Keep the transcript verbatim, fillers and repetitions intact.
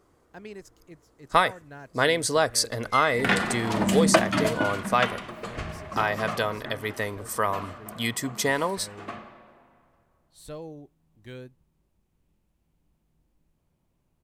I mean, it's it's it's Hi, hard not my name's Lex, and I do voice acting on Fiverr. I have done everything from YouTube channels. So good.